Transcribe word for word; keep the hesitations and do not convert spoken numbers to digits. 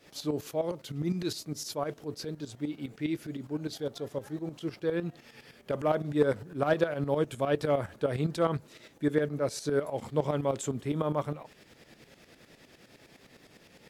sofort mindestens zwei Prozent des B I P für die Bundeswehr zur Verfügung zu stellen. Da bleiben wir leider erneut weiter dahinter. Wir werden das auch noch einmal zum Thema machen.